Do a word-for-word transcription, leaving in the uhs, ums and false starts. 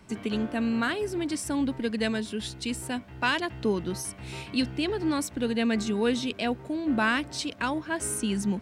e trinta, mais uma edição do programa Justiça para Todos. E o tema do nosso programa de hoje é o combate ao racismo.